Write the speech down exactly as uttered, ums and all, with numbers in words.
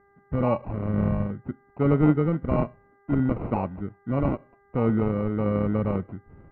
però uh, quello che dico sempre è il messaggio, non è per le, le, le reti.